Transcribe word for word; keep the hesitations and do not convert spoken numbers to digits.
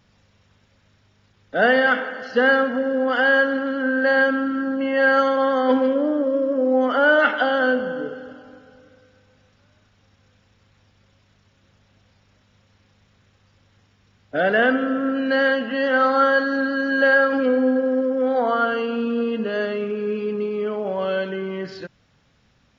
أَيَحْسَبُ أَن لَّمْ يَرَهُ أَحَدٌ أَلَمْ نَجْعَل لَّهُ عَيْنَيْنِ